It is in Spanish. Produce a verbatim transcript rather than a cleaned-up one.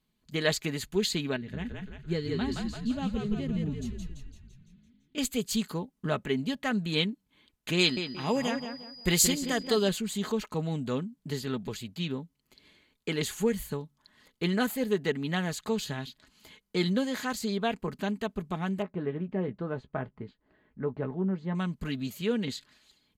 de las que después se iba a alegrar, y además iba a aprender mucho. Este chico lo aprendió tan bien que él ahora presenta a todos sus hijos como un don, desde lo positivo, el esfuerzo, el no hacer determinadas cosas, el no dejarse llevar por tanta propaganda que le grita de todas partes, lo que algunos llaman prohibiciones,